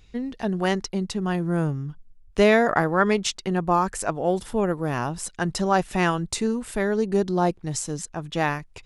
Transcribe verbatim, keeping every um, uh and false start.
and went into my room. There I rummaged in a box of old photographs until I found two fairly good likenesses of Jack.